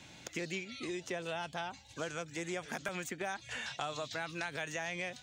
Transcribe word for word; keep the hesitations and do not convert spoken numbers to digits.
चौधी चल रहा था, बट अब चौधी अब ख़त्म हो चुका। अब अपना अपना घर जाएंगे।